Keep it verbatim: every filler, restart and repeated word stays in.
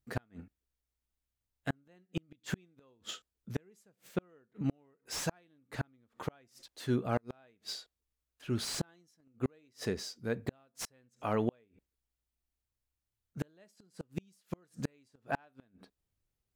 coming. And then in between those, there is a third, more silent coming of Christ to our lives through signs and graces that God sends our way. The lessons of these first days of Advent